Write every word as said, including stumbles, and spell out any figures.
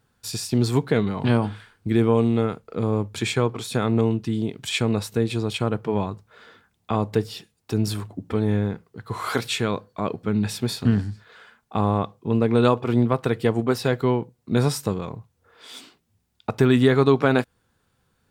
si s tím zvukem, jo. jo. Kdy on uh, přišel prostě Unknown T, přišel na stage a začal rapovat a teď ten zvuk úplně jako chrčel a úplně nesmysl. Mm. A on takhle dal první dva tracky a vůbec se jako nezastavil. A ty lidi jako to úplně ne...